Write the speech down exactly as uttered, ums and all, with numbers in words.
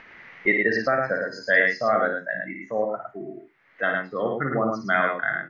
It is better to stay silent and be thought a fool than to open one's mouth and